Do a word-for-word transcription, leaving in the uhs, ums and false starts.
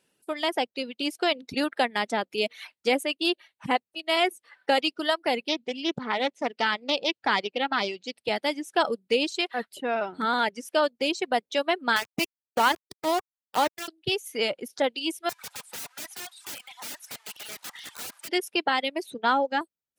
Mindfulness activities को include करना चाहती है। जैसे कि हैप्पीनेस करिकुलम करके दिल्ली भारत सरकार ने एक कार्यक्रम आयोजित किया था, जिसका उद्देश्य अच्छा हाँ जिसका उद्देश्य बच्चों में मानसिक स्वास्थ्य को और उनकी स्टडीज में इसके बारे में सुना होगा।